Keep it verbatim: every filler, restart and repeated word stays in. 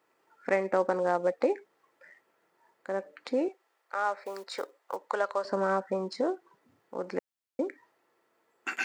front open కాబట్టి correct half inch ఉక్కుల కోసం half inch వదిలేసి